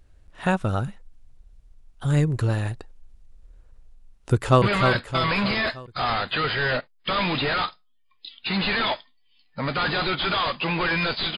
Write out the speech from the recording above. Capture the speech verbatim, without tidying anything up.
Have I? I am glad. The color, color, color, 明天啊，就是端午节了，星期六。那么大家都知道，中国人的吃